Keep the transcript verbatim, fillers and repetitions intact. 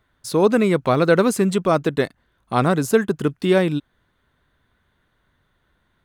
சோதனைய பல தடவ செஞ்சு பாத்துட்டேன், ஆனா ரிசல்ட் திருப்தியா இல்ல.